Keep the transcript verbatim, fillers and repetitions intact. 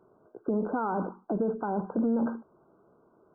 seemed charred as if by a sudden explosion.